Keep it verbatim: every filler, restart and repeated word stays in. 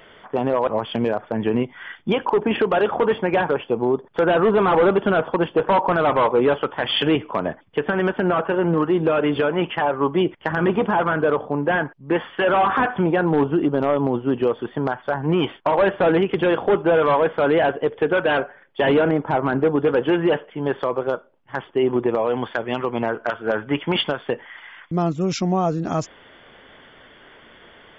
یعنی آقای هاشمی رفسنجانی یک کپیش رو برای خودش نگه داشته بود تا در روز مبارزه بتونه از خودش دفاع کنه و واقعیات رو تشریح کنه. کسانی مثل ناطق نوری، لاریجانی، کروبی که همگی پرونده رو خوندن به صراحت میگن موضوعی به نام موضوع جاسوسی مطرح نیست. آقای صالحی که جای خود داره و آقای صالحی از ابتدا در جریان این پرونده بوده و جزئی از تیم سابق هسته‌ای بوده و آقای موسویان رو از نزدیک میشناسه. منظور شما از این اصل